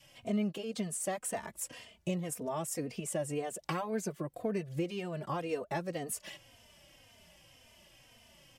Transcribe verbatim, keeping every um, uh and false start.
and engage in sex acts. In his lawsuit, he says he has hours of recorded video and audio evidence